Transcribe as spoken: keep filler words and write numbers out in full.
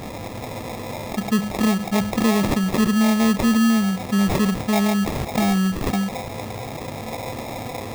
Этот срок вопросов дерьмовое дерьмо на персональном станции.